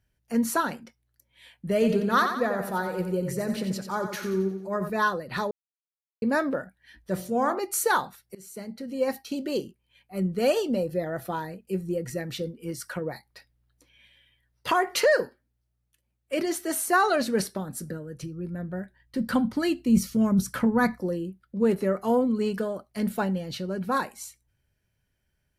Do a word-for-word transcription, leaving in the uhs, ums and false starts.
and signed. They do not verify if the exemptions are true or valid. However, remember, the form itself is sent to the F T B, and they may verify if the exemption is correct. Part two, it is the seller's responsibility, remember, to complete these forms correctly with their own legal and financial advice.